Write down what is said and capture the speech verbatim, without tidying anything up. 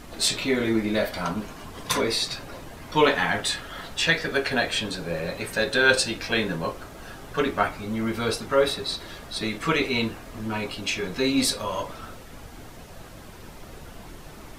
securely with your left hand, twist, pull it out, check that the connections are there. If they're dirty, clean them up, put it back in, you reverse the process. So you put it in, making sure these are